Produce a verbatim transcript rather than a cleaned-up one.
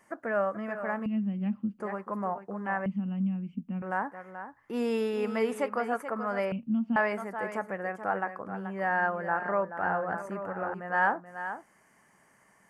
pero mi mejor amiga es de allá, justo voy como una vez al año a visitarla y me dice cosas como de, no sabes, se te echa a perder toda la comida o la ropa o así por la humedad.